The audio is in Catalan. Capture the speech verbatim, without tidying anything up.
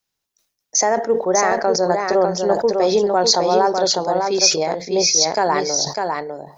S'ha de procurar que els electrons no colpegin qualsevol altra superfície més que l'ànode.